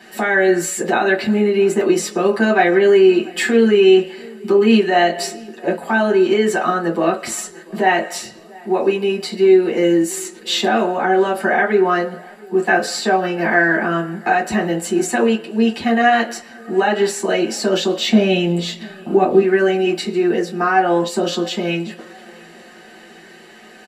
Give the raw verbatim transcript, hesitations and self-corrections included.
As far as the other communities that we spoke of, I really, truly believe that equality is on the books, that what we need to do is show our love for everyone without showing our um, uh, tendencies. So we, we cannot legislate social change. What we really need to do is model social change.